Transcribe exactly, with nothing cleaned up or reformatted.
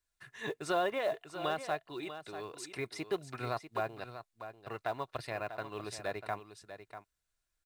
Soalnya masaku itu skripsi itu berat banget, terutama persyaratan lulus dari kampus.